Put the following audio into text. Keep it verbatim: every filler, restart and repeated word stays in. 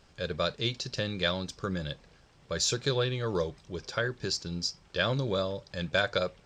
at about eight to ten gallons per minute by circulating a rope with tire pistons down the well and back up